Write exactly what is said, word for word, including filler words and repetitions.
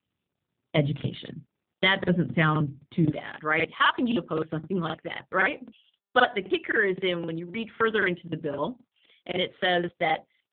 education. That doesn't sound too bad, right? How can you oppose something like that, right? But the kicker is in when you read further into the bill, and it says that